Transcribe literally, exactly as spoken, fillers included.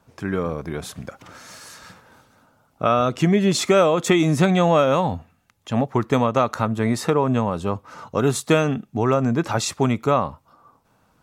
들려드렸습니다. 아, 김미진 씨가요. 제 인생 영화예요. 정말 볼 때마다 감정이 새로운 영화죠. 어렸을 땐 몰랐는데 다시 보니까